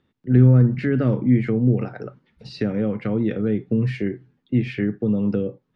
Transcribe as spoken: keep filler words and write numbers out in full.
刘安知道豫州牧来了，想要找野味攻食，一时不能得。